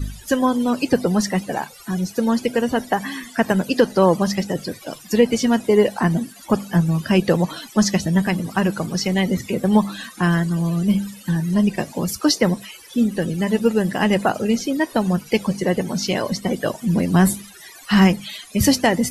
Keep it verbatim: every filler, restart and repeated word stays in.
質問の意図ともしかしたら、あの、質問してくださった方の意図と、もしかしたらちょっとずれてしまっている、あの、こあの、回答も、もしかしたら中にもあるかもしれないですけれども、あのね、あの何かこう、少しでもヒントになる部分があれば嬉しいなと思って、こちらでもシェアをしたいと思います。はい。えそしたらです